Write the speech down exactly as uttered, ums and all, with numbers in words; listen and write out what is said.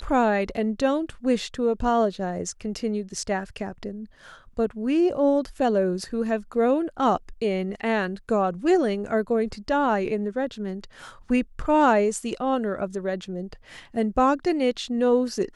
pride and don't wish to apologize," continued the staff captain. "But we old fellows who have grown up in and, God willing, are going to die in the regiment, we prize the honor of the regiment, and Bogdanitch knows it